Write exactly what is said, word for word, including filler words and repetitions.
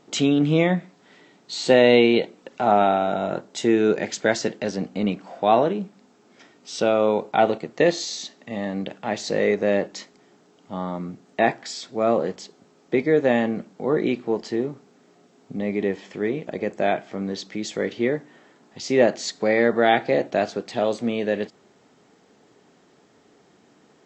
eighteen here, say uh, to express it as an inequality. So I look at this and I say that um, x, well, it's bigger than or equal to negative three. I get that from this piece right here. I see that square bracket. That's what tells me that it's